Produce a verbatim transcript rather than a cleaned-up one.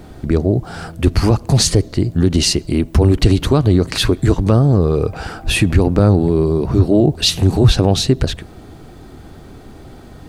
bureau, de pouvoir constater le décès. Et pour nos territoires, d'ailleurs, qu'ils soient urbains, euh, suburbains ou euh, ruraux, c'est une grosse avancée parce que